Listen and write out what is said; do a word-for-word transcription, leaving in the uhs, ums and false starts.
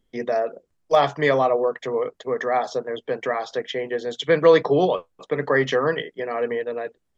that left me a lot of work to to address, and there's been drastic changes. It's been really cool. It's been a great journey, you know what I mean? And I